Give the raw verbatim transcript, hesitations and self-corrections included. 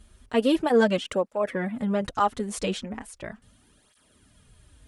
I gave my luggage to a porter and went off to the station master.